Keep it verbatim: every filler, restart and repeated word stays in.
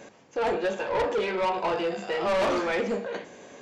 So I'm just like, okay, wrong audience then, never mind.